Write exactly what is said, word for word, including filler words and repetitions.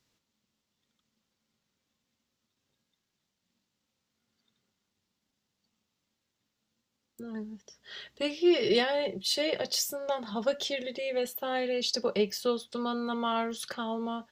Evet. Peki yani şey açısından hava kirliliği vesaire işte bu egzoz dumanına maruz kalma.